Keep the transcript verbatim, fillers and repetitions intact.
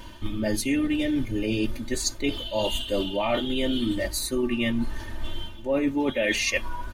Masurian Lake district of the Warmian-Masurian Voivodeship.